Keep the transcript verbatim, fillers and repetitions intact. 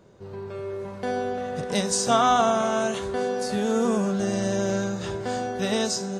It's hard to live this life.